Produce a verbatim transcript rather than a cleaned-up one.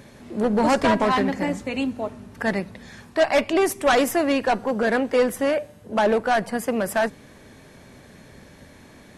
वो बहुत इम्पोर्टेंट है, वेरी इम्पोर्टेंट। करेक्ट। तो एटलीस्ट ट्वाइस अ वीक आपको गर्म तेल से बालों का अच्छा से मसाज